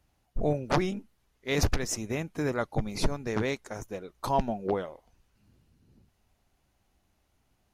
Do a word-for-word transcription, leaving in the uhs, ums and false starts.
Unwin es presidente de la Comisión de Becas del Commonwealth.